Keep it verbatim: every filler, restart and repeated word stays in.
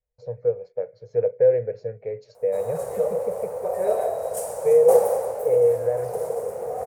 Son feos los tacos. Ha sido la peor inversión que he hecho este año. Pero eh, la